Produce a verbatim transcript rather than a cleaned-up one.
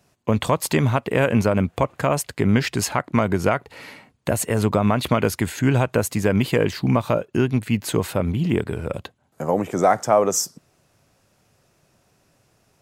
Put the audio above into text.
Und trotzdem hat er in seinem Podcast Gemischtes Hack mal gesagt, dass er sogar manchmal das Gefühl hat, dass dieser Michael Schumacher irgendwie zur Familie gehört. Warum ich gesagt habe, dass